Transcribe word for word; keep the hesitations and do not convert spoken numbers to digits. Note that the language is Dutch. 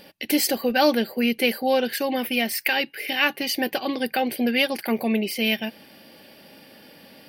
Het is toch geweldig hoe je tegenwoordig zomaar via Skype gratis met de andere kant van de wereld kan communiceren.